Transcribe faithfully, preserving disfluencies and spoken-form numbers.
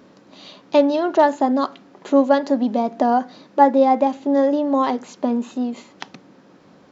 and new drugs are not proven to be better but they are definitely more expensive